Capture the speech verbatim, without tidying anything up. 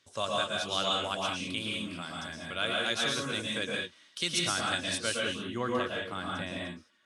thought that was a lot of watching gaming content, but I, I sort of think that kids content, especially your type of content,